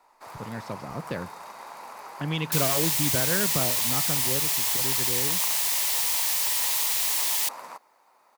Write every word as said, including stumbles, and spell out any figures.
putting ourselves out there. I mean, it could always be better, but knock on wood, it's as good as it is.